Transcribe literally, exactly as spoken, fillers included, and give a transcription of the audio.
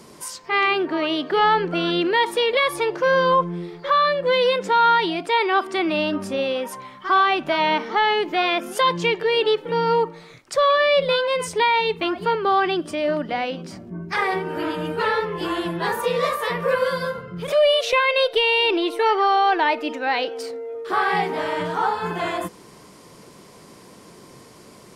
Angry, grumpy, merciless and cruel, hungry and tired and often in tears. Hi there, ho there, such a greedy fool, toiling and slaving from morning till late. Angry, grumpy, merciless and cruel, three shiny guineas were all I did rate. Hi there, ho there.